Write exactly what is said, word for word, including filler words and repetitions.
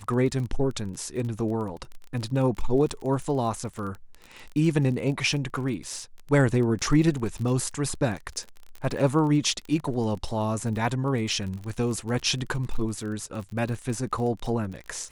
great importance in the world, and no poet or philosopher, even in ancient Greece, where they were treated with most respect, had ever reached equal applause and admiration with those wretched composers of metaphysical polemics.